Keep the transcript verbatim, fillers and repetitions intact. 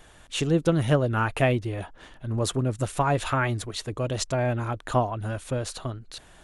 She lived on a hill in Arcadia, and was one of the five hinds which the goddess Diana had caught on her first hunt.